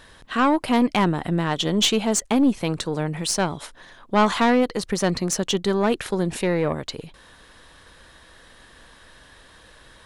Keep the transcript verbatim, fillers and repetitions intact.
How can Emma imagine she has anything to learn herself, while Harriet is presenting such a delightful inferiority?